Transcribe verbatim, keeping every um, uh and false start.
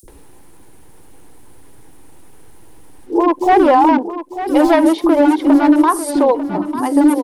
O coreano, eu já vi os coreanos comendo uma sopa, mas eu não